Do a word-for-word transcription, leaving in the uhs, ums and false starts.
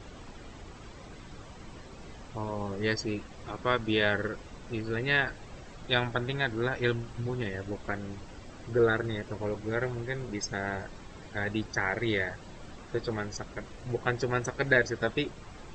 Oh iya sih, apa biar istilahnya yang penting adalah ilmunya ya, bukan gelarnya. Itu kalau gelar mungkin bisa eh, dicari ya. Itu cuman seked, bukan cuman sekedar sih, tapi